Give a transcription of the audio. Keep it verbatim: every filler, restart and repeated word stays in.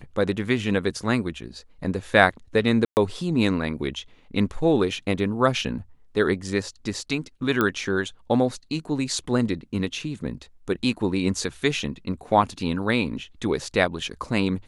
by the division of its languages and the fact that in the Bohemian language, in Polish and in Russian, there exist distinct literatures almost equally splendid in achievement, but equally insufficient in quantity and range to establish a claim